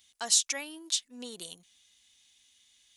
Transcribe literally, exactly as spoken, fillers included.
A strange meeting.